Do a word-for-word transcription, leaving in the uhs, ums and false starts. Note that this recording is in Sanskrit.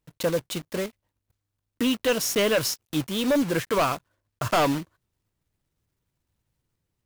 चलच्चित्रे पीटर् सेलर्स् इतीमं दृष्ट्वा अहम्